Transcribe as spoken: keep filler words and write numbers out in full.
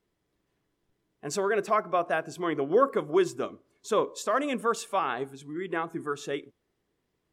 And so we're going to talk about that this morning, the work of wisdom. So starting in verse five, as we read down through verse eight,